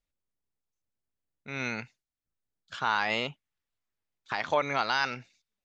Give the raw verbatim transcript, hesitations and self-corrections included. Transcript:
อืมขายขายคนก่อนล้าน